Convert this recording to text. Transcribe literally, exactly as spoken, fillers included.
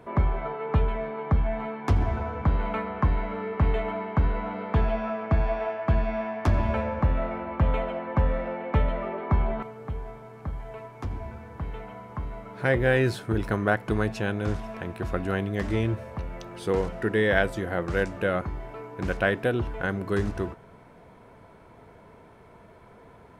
Hi guys, welcome back to my channel. Thank you for joining again. So today, as you have read uh, in the title, I'm going to